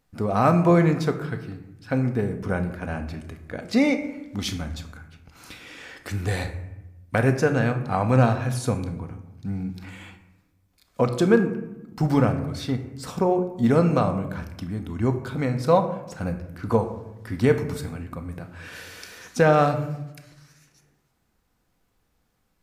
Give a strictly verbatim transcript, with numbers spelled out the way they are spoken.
또 안 보이는 척하기, 상대 불안이 가라앉을 때까지 무심한 척하기. 근데 말했잖아요. 아무나 할 수 없는 거라고. 음, 어쩌면 부부라는 것이 서로 이런 마음을 갖기 위해 노력하면서 사는 그거, 그게 부부 생활일 겁니다. 자,